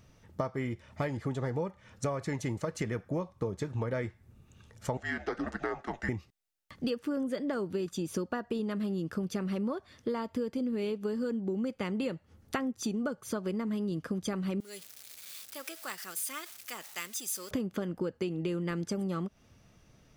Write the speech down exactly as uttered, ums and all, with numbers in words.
Papi hai không hai mốt do Chương trình Phát triển Liên Hợp Quốc tổ chức mới đây. Phóng viên Đài Tiếng nói Việt Nam thông tin. Địa phương dẫn đầu về chỉ số Papi năm hai không hai mốt là Thừa Thiên Huế với hơn bốn mươi tám điểm, tăng chín bậc so với năm hai không hai không. Theo kết quả khảo sát, cả tám chỉ số thành phần của tỉnh đều nằm trong nhóm